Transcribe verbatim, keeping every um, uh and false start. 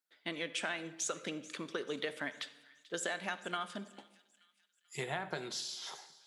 and you're trying something completely different. Does that happen often? It happens